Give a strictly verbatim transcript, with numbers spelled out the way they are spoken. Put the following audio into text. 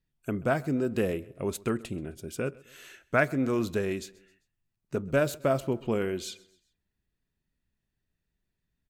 And back in the day, I was thirteen, as I said. Back in those days, the best basketball players